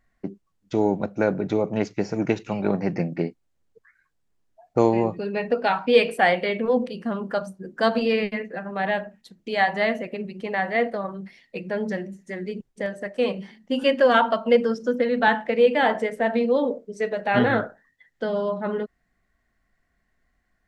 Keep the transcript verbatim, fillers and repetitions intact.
जो मतलब जो अपने स्पेशल गेस्ट होंगे उन्हें देंगे। तो बिल्कुल, मैं तो काफी एक्साइटेड हूँ कि हम कब कब ये हमारा छुट्टी आ जाए, सेकंड वीकेंड आ जाए, तो हम एकदम जल्दी से जल्दी चल सकें। ठीक है, तो आप अपने दोस्तों से भी बात करिएगा, जैसा भी हो मुझे बताना। हम्म। तो हम लोग